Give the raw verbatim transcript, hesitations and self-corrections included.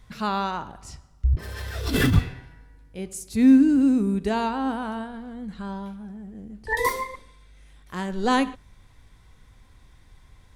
hard. It's too darn hard. I'd like